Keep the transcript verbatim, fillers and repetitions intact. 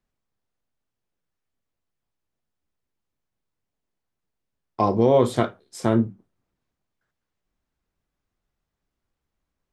Abo sen, sen